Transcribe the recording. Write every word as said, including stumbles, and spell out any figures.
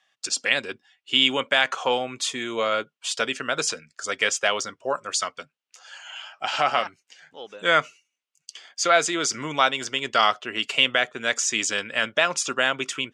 disbanded, he went back home to uh, study for medicine because I guess that was important or something. Um, yeah, a little bit. Yeah. So as he was moonlighting as being a doctor, he came back the next season and bounced around between